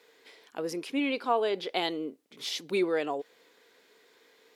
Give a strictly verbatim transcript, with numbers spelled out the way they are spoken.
I was in community college, and we were in a